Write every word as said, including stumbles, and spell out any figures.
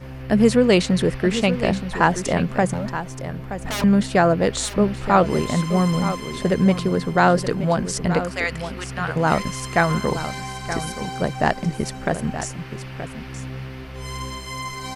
of his relations with Grushenka, past and present. Pan Mushyalovich spoke proudly and warmly, so that Mitya was roused at once and declared that he would not allow the scoundrel to speak like that in his presence.